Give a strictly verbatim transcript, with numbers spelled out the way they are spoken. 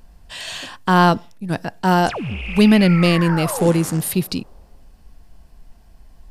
Uh, you know, uh, women and men in their forties and fifties.